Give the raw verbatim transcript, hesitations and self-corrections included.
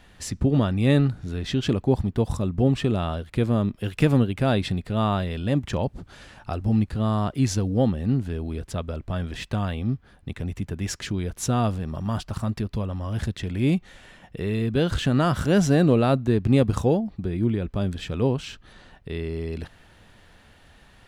סיפור מעניין, זה שיר שלקוח מתוך אלבום של ההרכב אמריקאי שנקרא Lamb Chop. האלבום נקרא Is a Woman, והוא יצא ב-אלפיים ושתיים. אני קניתי את הדיסק שהוא יצא, וממש תחנתי אותו על המערכת שלי. בערך שנה אחרי זה נולד בני הבכור, ביולי אלפיים ושלוש.